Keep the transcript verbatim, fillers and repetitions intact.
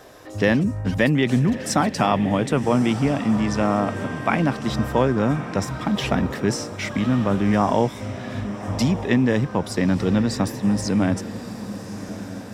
Denn wenn wir genug Zeit haben heute, wollen wir hier in dieser weihnachtlichen Folge das Punchline-Quiz spielen, weil du ja auch deep in der Hip-Hop-Szene drin bist, hast du zumindest immer jetzt